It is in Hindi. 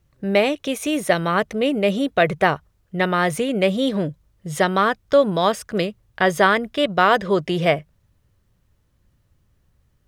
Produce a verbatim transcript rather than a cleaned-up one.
मैं किसी ज़मात में नहीं पढ़ता, नमाज़ी नहीं हूँ, ज़मात तो मॉस्क में, अज़ान के बाद होती है।